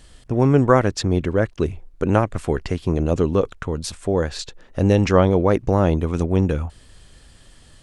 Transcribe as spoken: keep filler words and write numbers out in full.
The woman brought it to me directly, but not before taking another look towards the forest, and then drawing a white blind over the window.